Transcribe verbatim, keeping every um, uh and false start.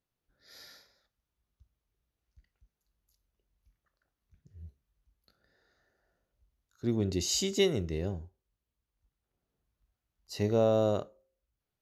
그리고 이제 시즌인데요. 제가